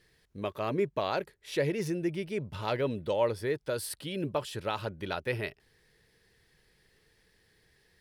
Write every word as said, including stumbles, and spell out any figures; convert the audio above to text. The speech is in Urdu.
مقامی پارک شہری زندگی کی بھاگم دوڑ سے تسکین بخش راحت دلاتے ہیں۔